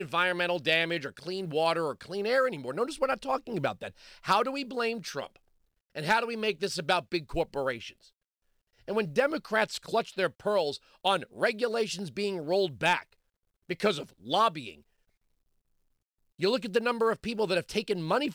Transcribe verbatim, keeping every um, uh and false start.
environmental damage or clean water or clean air anymore. Notice we're not talking about that. How do we blame Trump? And how do we make this about big corporations? And when Democrats clutch their pearls on regulations being rolled back because of lobbying, you look at the number of people that have taken money